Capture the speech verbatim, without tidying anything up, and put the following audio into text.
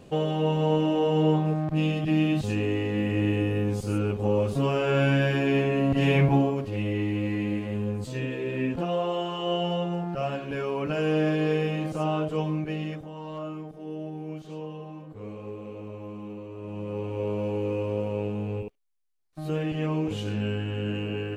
你的心思破碎，因不听祈祷，但流泪撒种必欢呼收割。虽有时